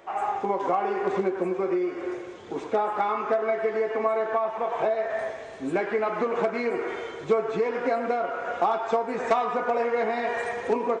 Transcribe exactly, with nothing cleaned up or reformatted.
तो वो गाड़ी उसने तुमको दी, उसका काम करने के लिए तुम्हारे पास वक्त है। लेकिन अब्दुल खदीर जो जेल के अंदर आज चौबीस साल से पड़े हुए हैं, उनको